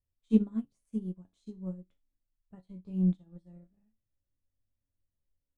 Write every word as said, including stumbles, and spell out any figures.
She might see what she would, but her danger was over.